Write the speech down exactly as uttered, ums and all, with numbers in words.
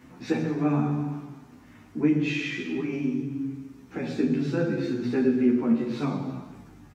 Zechariah, which we pressed into service instead of the appointed psalm.